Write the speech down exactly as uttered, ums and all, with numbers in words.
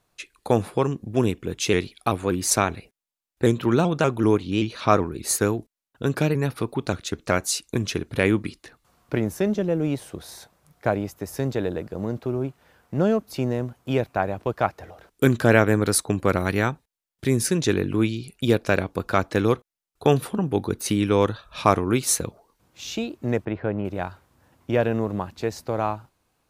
conform bunei plăceri a voii sale, pentru lauda gloriei harului său, în care ne-a făcut acceptați în cel prea iubit. Prin sângele lui Iisus, care este sângele legământului, noi obținem iertarea păcatelor. În care avem răscumpărarea, prin sângele lui, iertarea păcatelor, conform bogățiilor harului său. Și neprihănirea, iar în urma acestora,